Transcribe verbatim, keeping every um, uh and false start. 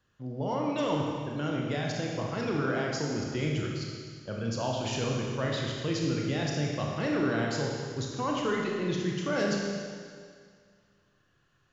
Long known that mounting a gas tank behind the rear axle was dangerous. Evidence also showed that Chrysler's placement of the gas tank behind the rear axle was contrary to industry trends